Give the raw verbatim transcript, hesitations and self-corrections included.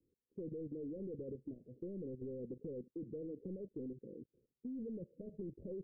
So there's no wonder that it's not performing as well, because it doesn't come up to anything. Even the fucking post